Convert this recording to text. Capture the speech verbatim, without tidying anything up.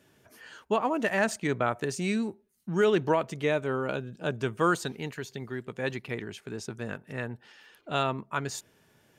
Well, I wanted to ask you about this. You really brought together a, a diverse and interesting group of educators for this event, and um, I'm